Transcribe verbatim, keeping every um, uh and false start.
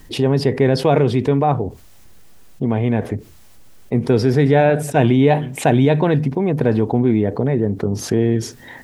Ella me decía que era su arrocito en bajo, imagínate. Entonces ella salía, salía con el tipo mientras yo convivía con ella. Entonces